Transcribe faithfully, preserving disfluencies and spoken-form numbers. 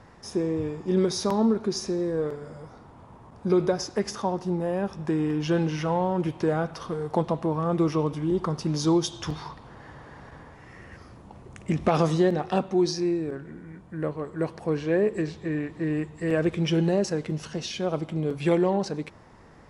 Il me semble que c'est euh, l'audace extraordinaire des jeunes gens du théâtre contemporain d'aujourd'hui quand ils osent tout. Ils parviennent à imposer leur, leur projet et, et, et, et avec une jeunesse, avec une fraîcheur, avec une violence, avec